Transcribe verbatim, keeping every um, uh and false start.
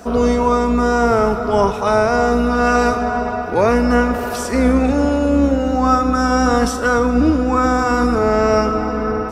وما طحاها ونفس وما سواها